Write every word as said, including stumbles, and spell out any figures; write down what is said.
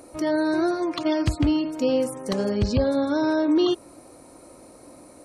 Tongue helps me taste the yummy